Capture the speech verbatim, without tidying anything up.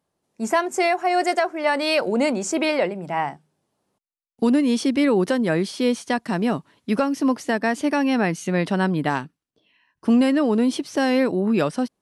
이삼칠 화요제자 훈련이 오는 이십 일 열립니다. 오는 이십 일 오전 열 시에 시작하며 유광수 목사가 세 강의 말씀을 전합니다. 국내는 오는 십사 일 오후 여섯 시